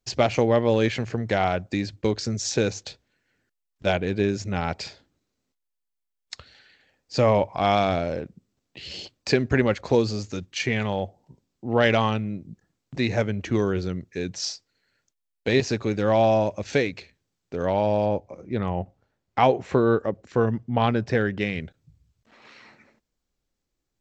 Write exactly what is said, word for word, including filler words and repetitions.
special revelation from God. These books insist that it is not. So uh, Tim pretty much closes the channel right on the heaven tourism. It's basically they're all a fake. They're all, you know, out for uh, for monetary gain.